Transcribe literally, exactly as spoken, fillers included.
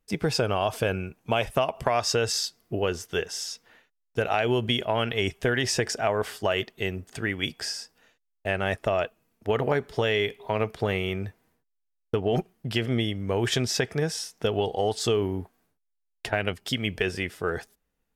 fifty percent off, and my thought process was this, that I will be on a thirty-six hour flight in three weeks. And I thought, what do I play on a plane that won't give me motion sickness, that will also kind of keep me busy for